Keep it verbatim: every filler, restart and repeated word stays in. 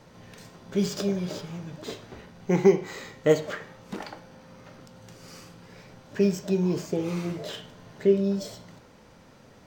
This game is sandwich. That's pr Please give me a sandwich, please.